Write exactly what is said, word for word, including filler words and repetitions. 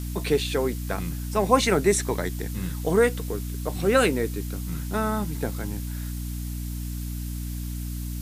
決勝行った、うん、その星野ディスコがいて「うん、あれ?」とか言って「早いね」って言ったら「うん、ああ」みたいな感じで